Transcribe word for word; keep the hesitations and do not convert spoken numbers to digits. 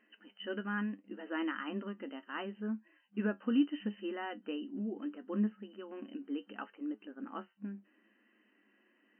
spricht Schirdewan über seine Eindrücke der Reise, über politische Fehler der E U und der Bundesregierung im Blick auf den Mittleren Osten,